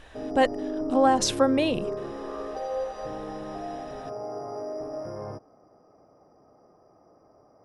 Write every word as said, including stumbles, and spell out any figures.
But alas for me!